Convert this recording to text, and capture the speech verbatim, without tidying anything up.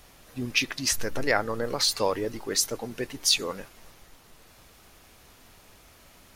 di un ciclista italiano nella storia di questa competizione.